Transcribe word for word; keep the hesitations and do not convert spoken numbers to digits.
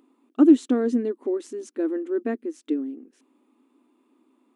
Other stars in their courses governed Rebecca's doings.